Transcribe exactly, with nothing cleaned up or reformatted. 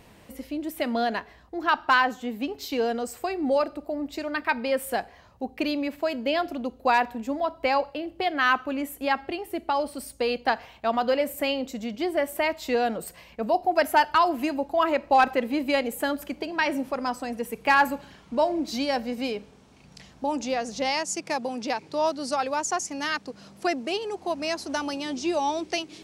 Esse fim de semana, um rapaz de vinte anos foi morto com um tiro na cabeça. O crime foi dentro do quarto de um motel em Penápolis e a principal suspeita é uma adolescente de dezessete anos. Eu vou conversar ao vivo com a repórter Viviane Santos, que tem mais informações desse caso. Bom dia, Vivi. Bom dia, Jéssica. Bom dia a todos. Olha, o assassinato foi bem no começo da manhã de ontem,